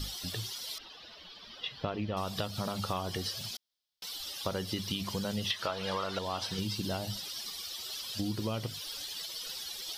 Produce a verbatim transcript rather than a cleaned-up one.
शिकारी रात का खाना खा हटे सन, पर अजे तक उन्होंने शिकारियां वाला लिबास नहीं सी लाया। बूट बाट